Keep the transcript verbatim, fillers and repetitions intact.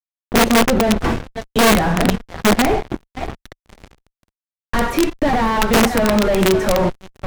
dagen. Okay? Atitara Viswam Lady told